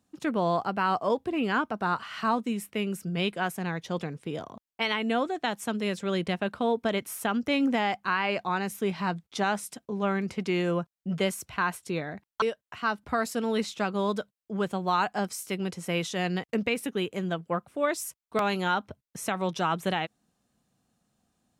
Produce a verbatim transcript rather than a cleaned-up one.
comfortable about opening up about how these things make us and our children feel. And I know that that's something that's really difficult, but it's something that I honestly have just learned to do this past year. I have personally struggled with a lot of stigmatization and basically in the workforce growing up, several jobs that I